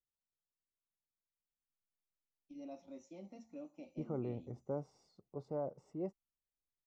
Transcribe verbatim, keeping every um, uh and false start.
Y de las recientes, creo que Híjole, Endgame. estás, o sea, sí